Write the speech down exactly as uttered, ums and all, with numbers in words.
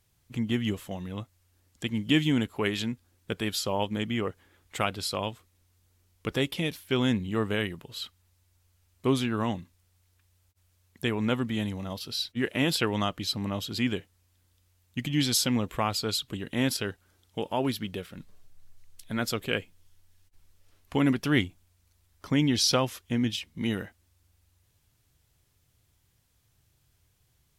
can give you a formula. They can give you an equation that they've solved maybe or tried to solve, but they can't fill in your variables. Those are your own. They will never be anyone else's. Your answer will not be someone else's either. You could use a similar process, but your answer will always be different. And that's okay. Point number three, clean your self-image mirror.